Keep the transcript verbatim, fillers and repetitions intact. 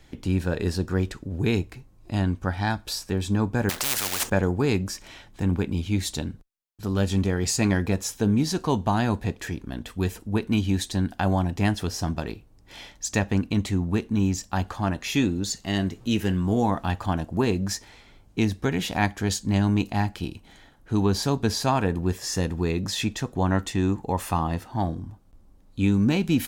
Diva is a great wig, and perhaps there's no better diva with better wigs than Whitney Houston. The legendary singer gets the musical biopic treatment with Whitney Houston, I Wanna Dance With Somebody. Stepping into Whitney's iconic shoes, and even more iconic wigs, is British actress Naomi Ackie, who was so besotted with said wigs she took one or two or five home. You may be